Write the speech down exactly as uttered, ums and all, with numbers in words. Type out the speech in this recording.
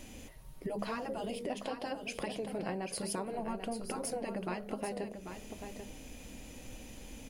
Lokale Berichterstatter sprechen von einer Zusammenrottung dutzender gewaltbereiter